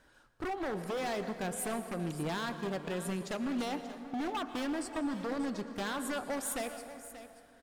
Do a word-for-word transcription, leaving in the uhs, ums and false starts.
Promover a educação familiar que represente a mulher não apenas como dona de casa ou sexo,